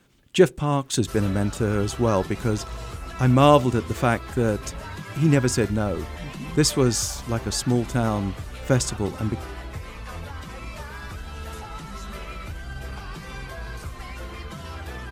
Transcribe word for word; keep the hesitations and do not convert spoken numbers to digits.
Jeff Parks has been a mentor as well, because I marveled at the fact that he never said no. This was like a small town festival, and be-